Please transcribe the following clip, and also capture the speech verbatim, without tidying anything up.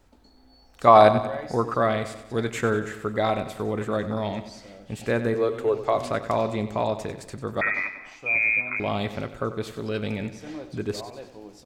God or Christ or the church for guidance for what is right and wrong. Instead, they look toward pop psychology and politics to provide life and a purpose for living in the dis-